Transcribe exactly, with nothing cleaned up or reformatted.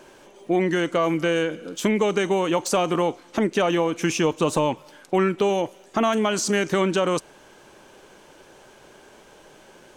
온 교회 가운데 증거되고 역사하도록 함께하여 주시옵소서. 오늘도 하나님 말씀의 대언자로